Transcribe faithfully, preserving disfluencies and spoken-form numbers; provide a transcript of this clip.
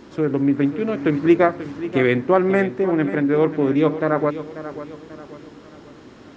Eso del dos mil veintiuno, esto implica que eventualmente un emprendedor podría optar a cuatro